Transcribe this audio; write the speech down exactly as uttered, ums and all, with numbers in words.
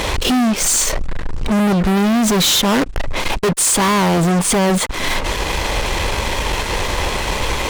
Peace, when the breeze is sharp, it sighs and says,